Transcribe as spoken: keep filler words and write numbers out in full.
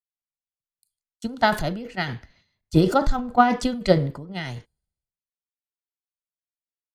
Chúng ta phải biết rằng chỉ có thông qua chương trình của Ngài,